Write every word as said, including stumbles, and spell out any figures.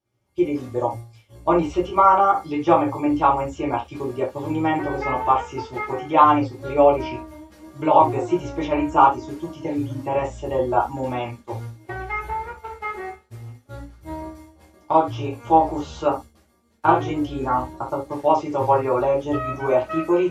Piede libero. Ogni settimana leggiamo e commentiamo insieme articoli di approfondimento che sono apparsi su quotidiani, su periodici, blog, siti specializzati su tutti i temi di interesse del momento. Oggi focus Argentina. A tal proposito voglio leggervi due articoli